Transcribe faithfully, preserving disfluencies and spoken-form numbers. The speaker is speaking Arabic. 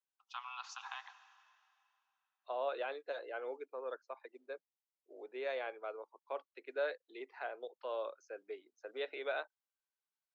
بتعمل نفس الحاجة. آه، يعني أنت يعني وجهة نظرك صح جدًا، وديّة يعني بعد ما فكّرت كده لقيتها نقطة سلبية، سلبية في إيه بقى؟